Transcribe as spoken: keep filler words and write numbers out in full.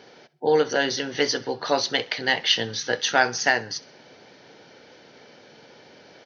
all of those invisible cosmic connections that transcend